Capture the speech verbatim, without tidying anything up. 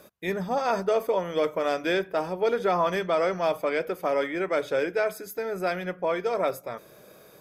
اینها اهداف امیدوار کننده تحول جهانی برای موفقیت فراگیر بشری در سیستم زمین پایدار هستند.